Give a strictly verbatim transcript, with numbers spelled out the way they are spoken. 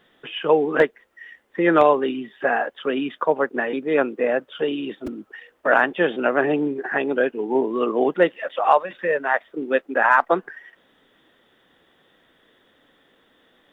So, like, seeing all these uh, trees covered in ivy and dead trees and branches and everything hanging out over the road, like, it's obviously an accident waiting to happen.